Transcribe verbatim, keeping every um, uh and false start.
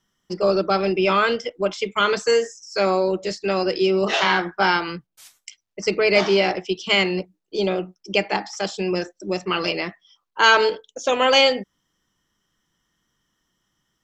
goes above and beyond what she promises. So just know that you have, um, it's a great idea if you can, you know, get that session with, with Marlena. Um, so Marlena,